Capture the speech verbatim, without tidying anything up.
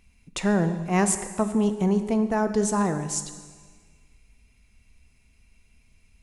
Turn, ask of me anything thou desirest.